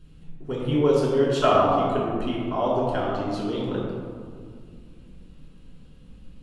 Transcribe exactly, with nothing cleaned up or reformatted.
When he was a mere child, he could repeat all the counties of England.